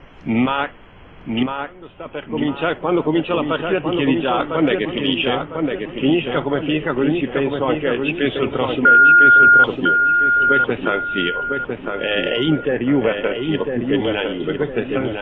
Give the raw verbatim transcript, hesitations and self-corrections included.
Ma, ma quando sta per cominciare, quando comincia la partita ti chiedi già quando è che finisce? Quando è che finisca come finisca, così ci penso anche, ci penso il prossimo, ci penso il prossimo. Questo è San Siro, questo è San Siro, è Inter Juve, questo è San Siro.